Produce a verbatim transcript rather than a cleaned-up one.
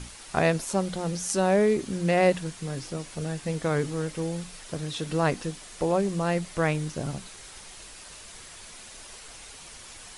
I am sometimes so mad with myself when I think over it all that I should like to blow my brains out.